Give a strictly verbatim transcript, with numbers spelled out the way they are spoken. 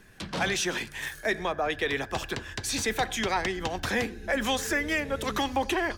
Allez chérie, aide-moi à barricader la porte. Si ces factures arrivent entrées, elles vont saigner notre compte bancaire.